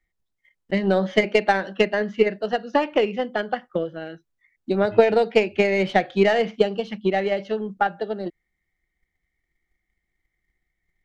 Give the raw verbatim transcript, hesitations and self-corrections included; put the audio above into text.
Entonces, no sé qué tan qué tan cierto, o sea, tú sabes que dicen tantas cosas. Yo me Ujú. acuerdo que que de Shakira decían que Shakira había hecho un pacto con el